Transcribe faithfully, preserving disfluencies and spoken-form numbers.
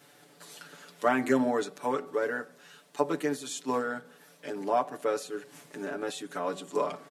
Brian Gilmore is a poet, writer, public interest lawyer, and law professor in the M S U College of Law.